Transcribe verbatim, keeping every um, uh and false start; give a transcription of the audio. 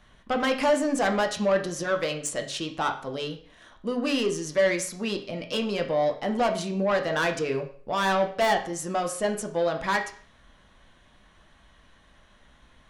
But my cousins are much more deserving, said she thoughtfully. Louise is very sweet and amiable and loves you more than I do, while Beth is the most sensible and practical.